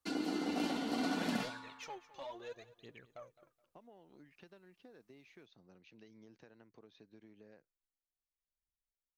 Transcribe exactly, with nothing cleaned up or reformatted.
Yani çok pahalıya denk geliyor kanka. Ama o ülkeden ülkeye de değişiyor sanırım. Şimdi İngiltere'nin prosedürüyle